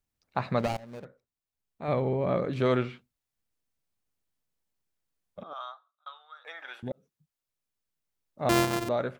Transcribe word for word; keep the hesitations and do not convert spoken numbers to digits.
احمد عامر او جورج. اه او انجلش بس. اه بعرف.